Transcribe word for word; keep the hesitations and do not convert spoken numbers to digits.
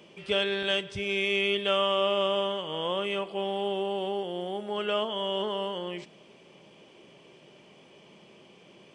التي لا يقوم لها